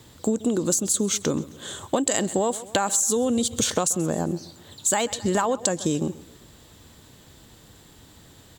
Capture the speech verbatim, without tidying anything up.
guten Gewissens zustimmen. Und der Entwurf darf so nicht beschlossen werden. Seid laut dagegen.